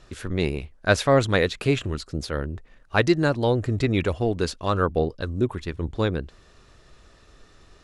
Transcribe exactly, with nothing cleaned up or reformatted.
For me, as far as my education was concerned, I did not long continue to hold this honorable and lucrative employment.